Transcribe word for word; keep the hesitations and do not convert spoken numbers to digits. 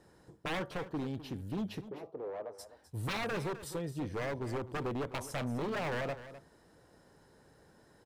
porte ao cliente vinte e quatro horas, várias opções de jogos, eu poderia passar meia hora